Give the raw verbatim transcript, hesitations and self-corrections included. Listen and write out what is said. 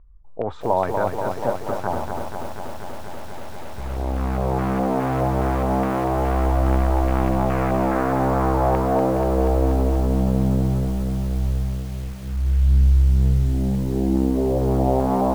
or slide at the pound.